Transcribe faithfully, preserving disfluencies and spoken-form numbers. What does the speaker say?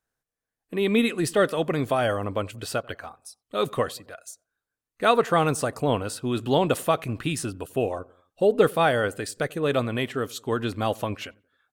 And he immediately starts opening fire on a bunch of Decepticons. Of course he does. Galvatron and Cyclonus, who was blown to fucking pieces before, hold their fire as they speculate on the nature of Scourge's malfunction.